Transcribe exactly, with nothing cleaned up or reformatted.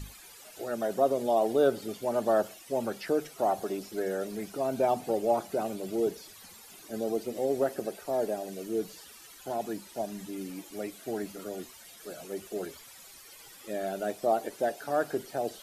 where my brother-in-law lives is one of our former church properties there, and we'd gone down for a walk down in the woods, and there was an old wreck of a car down in the woods, probably from the late forties or early, yeah, late forties. And I thought, if that car could tell